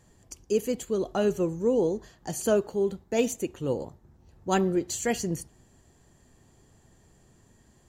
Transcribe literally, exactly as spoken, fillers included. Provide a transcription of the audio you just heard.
if it will overrule a so-called basic law, one which threatens